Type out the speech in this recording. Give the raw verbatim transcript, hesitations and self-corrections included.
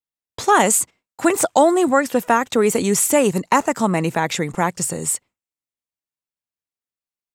Plus, Quince only works with factories that use safe and ethical manufacturing practices.